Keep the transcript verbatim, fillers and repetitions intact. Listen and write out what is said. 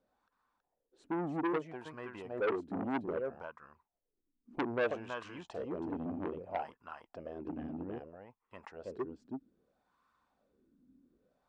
Suppose you think there's maybe a ghost in your bedroom. What measures, measures do you take on leading you a quiet night? Demand, demand, memory, interested?